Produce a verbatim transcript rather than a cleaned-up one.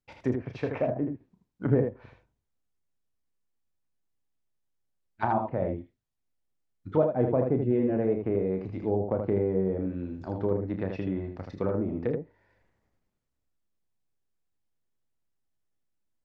Devi cercare di... Beh. Ah, ok. Tu hai qualche genere che, che ti- o qualche mm, autore che ti piace di- particolarmente?